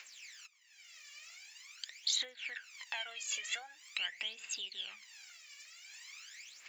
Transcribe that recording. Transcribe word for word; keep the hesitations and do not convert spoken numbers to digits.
Шифр, второй сезон, пятая серия.